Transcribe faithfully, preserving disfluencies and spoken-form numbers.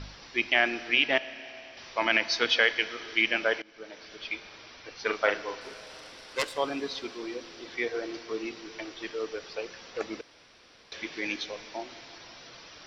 we can read and from an Excel sheet, read and write into an Excel sheet, Excel file workbook. That's all in this tutorial. If you have any queries, you can visit our website w w w dot s p trainings dot com.